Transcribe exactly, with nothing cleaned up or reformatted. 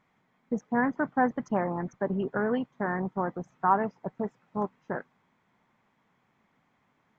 His parents were Presbyterians, but he early turned toward the Scottish Episcopal Church.